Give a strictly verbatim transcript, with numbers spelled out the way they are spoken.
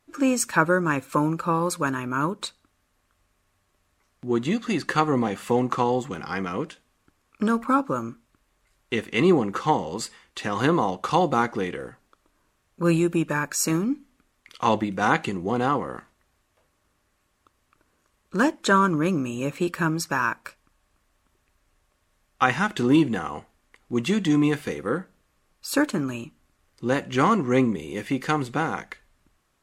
Please cover my phone calls when I'm out? Would you please cover my phone calls when I'm out? No problem. If anyone calls, tell him I'll call back later. Will you be back soon? I'll be back in one hour. Let John ring me if he comes back. I have to leave now. Would you do me a favor? Certainly. Let John ring me if he comes back.